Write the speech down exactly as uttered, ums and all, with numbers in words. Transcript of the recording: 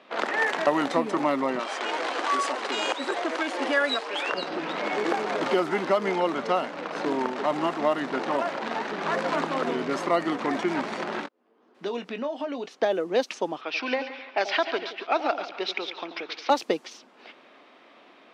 I will talk to my lawyers uh, this afternoon. Is this the first hearing of this case? It has been coming all the time, so I'm not worried at all. Uh, the struggle continues. There will be no Hollywood-style arrest for Magashule, as happened to other asbestos contract suspects.